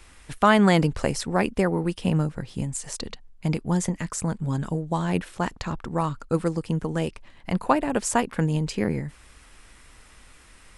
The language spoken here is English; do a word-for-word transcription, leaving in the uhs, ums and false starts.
"A fine landing place right there where we came over," he insisted. And it was an excellent one, a wide, flat-topped rock overlooking the lake and quite out of sight from the interior.